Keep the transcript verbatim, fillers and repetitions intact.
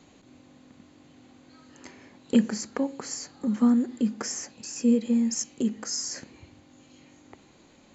xbox one x series x